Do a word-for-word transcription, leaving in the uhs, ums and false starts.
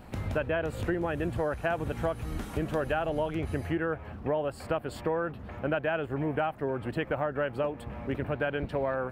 That data is streamlined into our cab of the truck, into our data logging computer where all this stuff is stored, and that data is removed afterwards. We take the hard drives out, we can put that into our